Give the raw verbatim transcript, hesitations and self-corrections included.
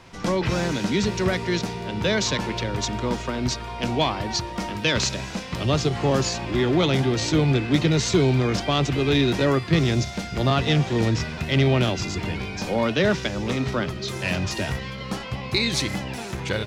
program and music directors and their secretaries and girlfriends and wives and their staff. Unless, of course, we are willing to assume that we can assume the responsibility that their opinions will not influence anyone else's opinions. Or their family and friends. And staff. Easy.